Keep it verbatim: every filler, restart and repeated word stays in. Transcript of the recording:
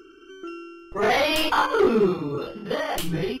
Play. Oh, that makes